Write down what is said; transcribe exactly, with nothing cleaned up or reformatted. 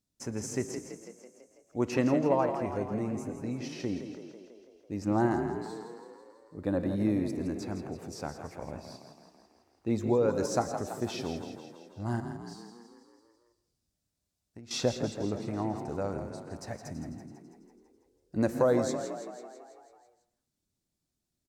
to the city, which in all likelihood means that these sheep, these lambs, were going to be used in the temple for sacrifice. These were the sacrificial lambs. These shepherds were looking after those, protecting them. And the phrase,